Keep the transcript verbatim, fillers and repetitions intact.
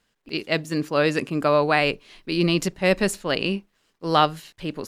it ebbs and flows, it can go away, but you need to purposefully love people